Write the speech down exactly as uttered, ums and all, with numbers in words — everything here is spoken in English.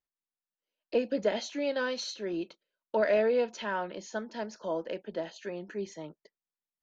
A pedestrianised street or area of town is sometimes called a pedestrian precinct.